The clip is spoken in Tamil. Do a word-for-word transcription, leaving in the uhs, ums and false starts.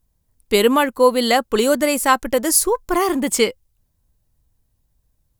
பெருமாள் கோவில்ல புளியோதரை சாப்பிட்டது சூப்பரா இருந்துச்சு.